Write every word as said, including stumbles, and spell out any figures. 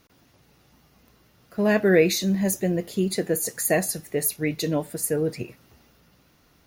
Collaboration has been the key to the success of this regional facility.